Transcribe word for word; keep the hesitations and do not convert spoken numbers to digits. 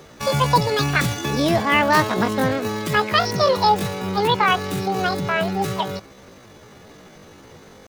Thank you for taking my call. You are welcome. What's going on? My question is in regards to my son who's thirteen.